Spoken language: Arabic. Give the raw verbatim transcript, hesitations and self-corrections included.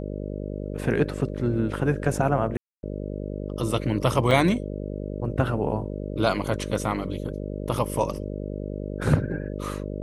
فرقته في ال- خدت كاس عالم قبل قصدك منتخبه يعني؟ منتخبه اه لا ما خدش كاس عالم قبل كده، منتخب فقر.